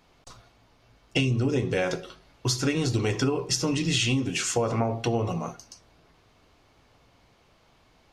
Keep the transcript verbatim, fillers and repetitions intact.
Em Nuremberg, os trens do metrô estão dirigindo de forma autônoma.